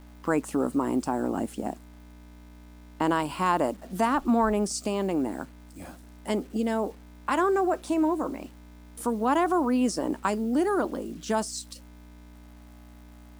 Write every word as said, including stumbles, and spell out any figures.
breakthrough of my entire life yet. And I had it that morning standing there. Yeah. And, you know, I don't know what came over me. For whatever reason, I literally just